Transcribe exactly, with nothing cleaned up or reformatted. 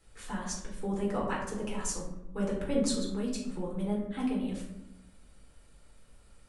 Fast before they got back to the castle, where the prince was waiting for them in an agony of